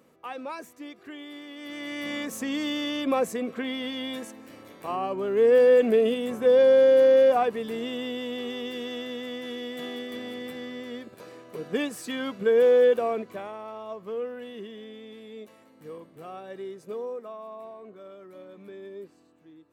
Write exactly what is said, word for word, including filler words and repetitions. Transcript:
I must decrease, he must increase. Power in me is there, I believe. For this you bled on Calvary. Your bride is no longer a mystery.